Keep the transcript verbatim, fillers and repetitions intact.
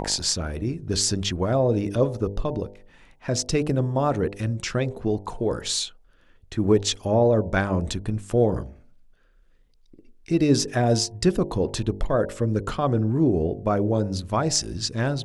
society, the sensuality of the public has taken a moderate and tranquil course, to which all are bound to conform. It is as difficult to depart from the common rule by one's vices as